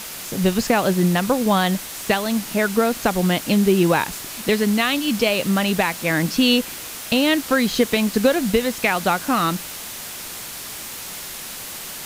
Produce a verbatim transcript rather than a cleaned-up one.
Viviscal is the number one selling hair growth supplement in the U S. There's a ninety day money-back guarantee and free shipping. So go to Viviscal dot com